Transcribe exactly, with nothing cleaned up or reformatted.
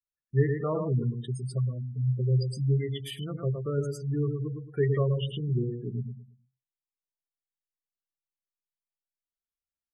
Zevk almıyorum açıkçası sanatım. O kadar stüdyo geçmişim yok. Hatta stüdyo olup kayıt almıştım diye.